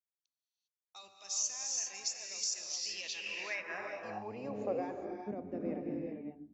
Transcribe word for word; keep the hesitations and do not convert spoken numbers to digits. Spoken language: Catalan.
Al passar la resta dels seus dies a Noruega, hi morí ofegat prop de Bergen.